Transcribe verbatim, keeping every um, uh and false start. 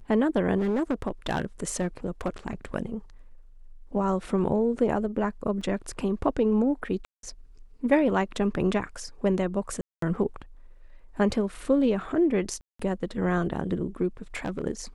Another and another popped out of the circular pot-like dwelling, while from all the other black objects came popping more creatures, very like jumping jacks when their boxes are unhooked, until fully a hundred gathered around our little group of travellers.